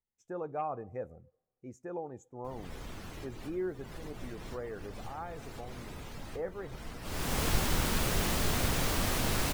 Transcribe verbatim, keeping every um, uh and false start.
still a God in heaven. He's still on His throne. His ears attended to your prayer. His eyes upon you. Every